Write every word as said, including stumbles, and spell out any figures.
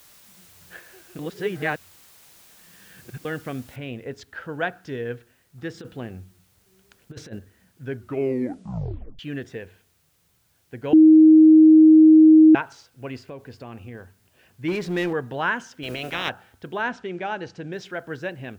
We'll see, yeah. Learn from pain. It's corrective discipline. Listen, the goal is punitive. The goal, that's what he's focused on here. These men were blaspheming God. To blaspheme God is to misrepresent him.